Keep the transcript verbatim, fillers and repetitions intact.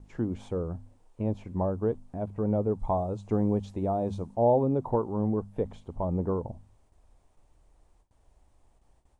"True, sir," answered Margaret, after another pause, during which the eyes of all in the courtroom were fixed upon the girl.